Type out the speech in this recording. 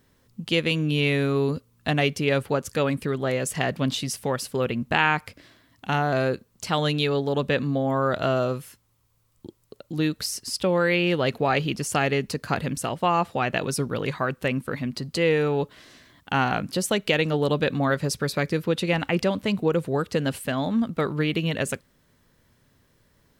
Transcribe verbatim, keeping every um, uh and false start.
giving you an idea of what's going through Leia's head when she's force floating back, uh, telling you a little bit more of Luke's story, like why he decided to cut himself off, why that was a really hard thing for him to do. Uh, just like getting a little bit more of his perspective, which again, I don't think would have worked in the film, but reading it as a